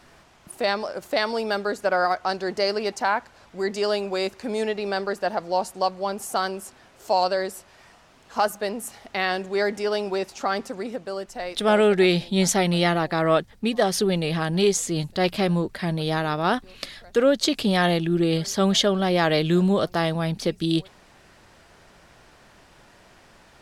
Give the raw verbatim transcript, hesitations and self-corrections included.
Fam family members that are under daily attack. We're dealing with community members that have lost loved ones, sons, fathers, husbands, and we are dealing with trying to rehabilitate. ကျမတို့တွေရင်ဆိုင်နေရတာကတော့မိသားစုဝင်တွေဟာနေ့စဉ်တိုက်ခိုက်မှုခံနေရတာပါ။သူတို့ချစ်ခင်ရတဲ့လူတွေဆုံးရှုံးလိုက်ရတဲ့လူမှုအတိုင်းအဝိုင်းဖြစ်ပြီး